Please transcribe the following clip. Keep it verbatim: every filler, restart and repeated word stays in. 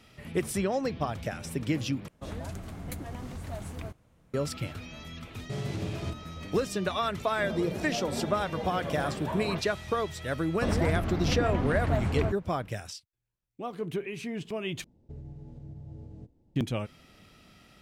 It's the only podcast that gives you else can. Listen to On Fire, the official Survivor podcast with me, Jeff Probst, every Wednesday after the show, wherever you get your podcasts. Welcome to Issues twenty twenty. Kentucky.